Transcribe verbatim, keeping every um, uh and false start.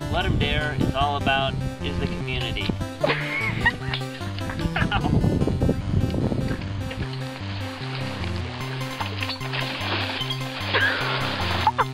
Let 'em Dare is all about is the community.